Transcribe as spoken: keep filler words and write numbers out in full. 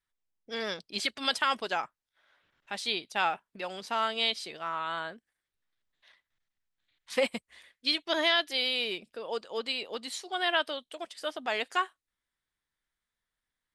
응, 이십 분만 참아보자. 다시, 자, 명상의 시간. 이십 분 해야지. 그, 어디, 어디, 어디 수건에라도 조금씩 써서 말릴까?